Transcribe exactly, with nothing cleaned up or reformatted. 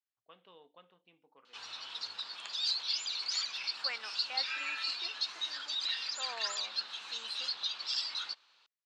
¿Cuánto, cuánto tiempo corres? Bueno, al principio sí tenía un poquito difícil